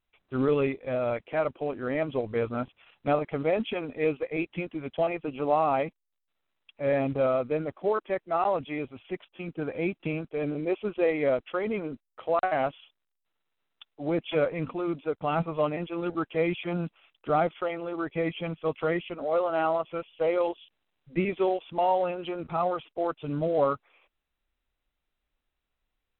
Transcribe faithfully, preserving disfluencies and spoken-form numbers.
to really uh, catapult your AMSOIL business. Now, the convention is the eighteenth through the twentieth of July, and uh, then the core technology is the sixteenth to the eighteenth, and then this is a uh, training class which uh, includes uh, classes on engine lubrication, drivetrain lubrication, filtration, oil analysis, sales, diesel, small engine, power sports, and more.